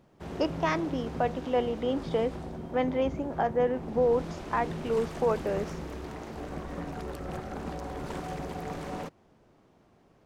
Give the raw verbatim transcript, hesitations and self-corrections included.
It can be particularly dangerous when racing other boats at close quarters.